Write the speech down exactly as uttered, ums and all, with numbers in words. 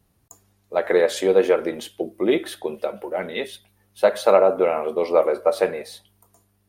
La creació de jardins públics contemporanis s'ha accelerat durant els dos darrers decennis.